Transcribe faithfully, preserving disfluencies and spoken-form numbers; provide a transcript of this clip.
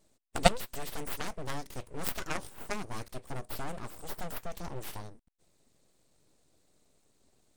Wenn nicht durch den Zweiten Weltkrieg musste auch Vorwerk die Produktion auf Rüstungsgüter umstellen.